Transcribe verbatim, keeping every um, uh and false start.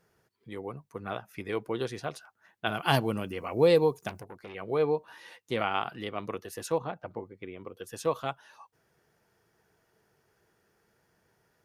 Y yo, bueno, pues nada, fideo, pollos y salsa. Nada ah, bueno, lleva huevo, que tampoco querían huevo, lleva llevan brotes de soja, tampoco querían brotes de soja.